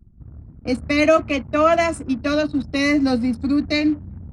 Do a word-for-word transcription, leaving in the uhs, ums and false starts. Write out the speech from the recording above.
Espero que todas y todos ustedes los disfruten